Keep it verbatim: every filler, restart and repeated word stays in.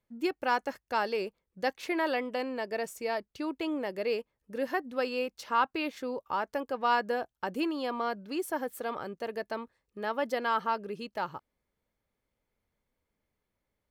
अद्य प्रातःकाले दक्षिण लण्डन् नगरस्य ट्यूटिङ्ग् नगरे गृहद्वये छापेषु आतङ्कवाद अधिनियम द्विसहस्रं अन्तर्गतं नव जनाः गृहीताः।